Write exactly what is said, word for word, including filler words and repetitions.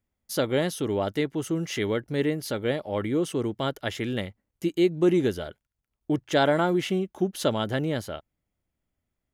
सगळें सुरवाते पसून शेवट मेरेन सगळें ऑडियो स्वरुपांत आशिल्लें, ती एक बरी गजाल. उच्चारणा विशीं खूब समाधानी आसा.